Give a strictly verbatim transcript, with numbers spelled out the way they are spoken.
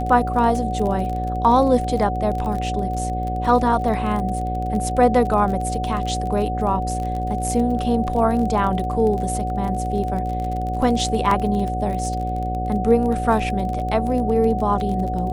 by cries of joy, all lifted up their parched lips, held out their hands, and spread their garments to catch the great drops that soon came pouring down to cool the sick man's fever, quench the agony of thirst, and bring refreshment to every weary body in the boat.